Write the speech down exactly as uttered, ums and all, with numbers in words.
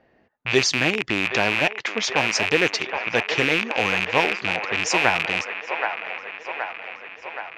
This may be direct responsibility for the killing or involvement in surroundings.